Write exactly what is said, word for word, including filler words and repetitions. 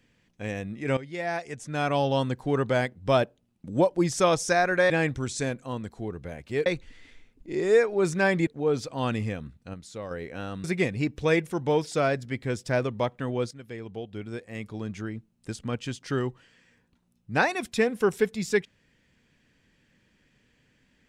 And, you know, yeah, it's not all on the quarterback, but what we saw Saturday, nine percent on the quarterback. It, it was ninety was on him. I'm sorry. Um, again, he played for both sides because Tyler Buchner wasn't available due to the ankle injury. This much is true. nine of ten for fifty-six.